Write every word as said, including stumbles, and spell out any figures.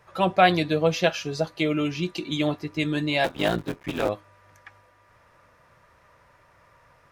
Campagnes de recherches archéologiques y ont été menées à bien depuis lors.